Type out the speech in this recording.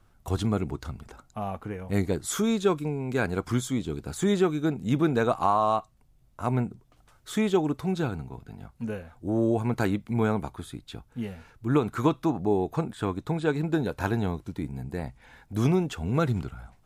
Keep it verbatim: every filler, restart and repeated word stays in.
거짓말을 못합니다. 아 그래요? 네, 그러니까 수의적인 게 아니라 불수의적이다. 수의적이건 입은 내가 아 하면 수의적으로 통제하는 거거든요. 네. 오 하면 다 입 모양을 바꿀 수 있죠. 예. 물론 그것도 뭐 저기 통제하기 힘든 다른 영역들도 있는데 눈은 정말 힘들어요.